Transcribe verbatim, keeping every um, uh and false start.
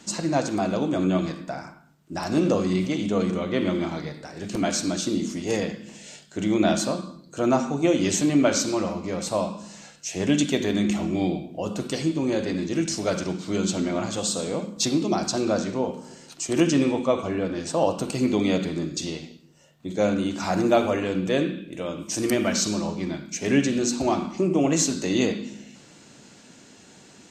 살인하지 말라고 명령했다. 나는 너희에게 이러이러하게 명령하겠다. 이렇게 말씀하신 이후에 그리고 나서 그러나 혹여 예수님 말씀을 어겨서 죄를 짓게 되는 경우 어떻게 행동해야 되는지를 두 가지로 부연 설명을 하셨어요. 지금도 마찬가지로 죄를 짓는 것과 관련해서 어떻게 행동해야 되는지, 그러니까 이 간음과 관련된 이런 주님의 말씀을 어기는 죄를 짓는 상황, 행동을 했을 때에